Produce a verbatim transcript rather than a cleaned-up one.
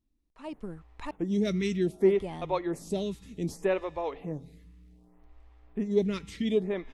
Piper, Piper. You have made your faith Again. about yourself instead of about Him. You have not treated Him